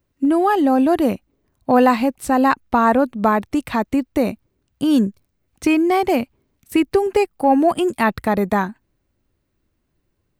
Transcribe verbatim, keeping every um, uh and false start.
ᱱᱚᱶᱟ ᱞᱚᱞᱚ ᱨᱮ ᱚᱞᱟᱦᱮᱫ ᱥᱟᱞᱟᱜ ᱯᱟᱨᱚᱫᱽ ᱵᱟᱹᱲᱛᱤ ᱠᱷᱟᱹᱛᱤᱨᱛᱮ ᱤᱧ ᱪᱮᱱᱱᱟᱭ ᱨᱮ ᱥᱤᱛᱩᱝᱛᱮ ᱠᱚᱢᱚᱜ ᱤᱧ ᱟᱴᱠᱟᱨ ᱮᱫᱟ ᱾